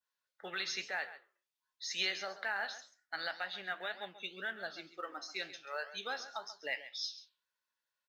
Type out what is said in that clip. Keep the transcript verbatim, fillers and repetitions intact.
Publicitat. Si és el cas, en la pàgina web on figuren les informacions relatives als plecs.